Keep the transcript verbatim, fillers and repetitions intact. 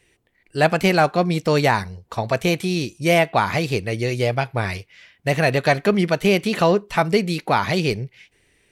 และประเทศเราก็มีตัวอย่างของประเทศที่แย่กว่าให้เห็นเยอะแยะมากมายในขณะเดียวกันก็มีประเทศที่เขาทำได้ดีกว่าให้เห็น